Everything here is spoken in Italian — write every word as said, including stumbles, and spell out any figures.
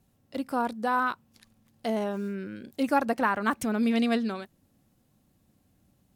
Ricorda... Ehm, ricorda Clara, un attimo, non mi veniva il nome.